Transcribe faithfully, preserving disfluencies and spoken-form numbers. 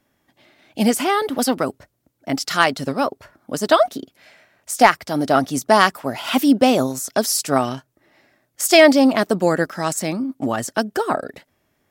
In his hand was a rope, and tied to the rope was a donkey. Stacked on the donkey's back were heavy bales of straw. Standing at the border crossing was a guard.